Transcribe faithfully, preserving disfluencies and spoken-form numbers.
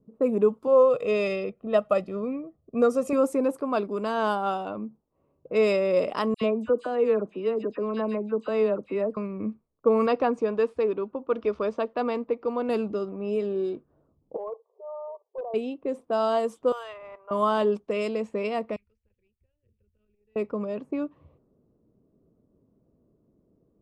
Este grupo, eh, Quilapayún, no sé si vos tienes como alguna, eh, anécdota divertida. Yo tengo una anécdota divertida con con una canción de este grupo, porque fue exactamente como en el dos mil ocho, por ahí, que estaba esto de no al T L C acá en Costa Rica, el Tratado de Libre de Comercio.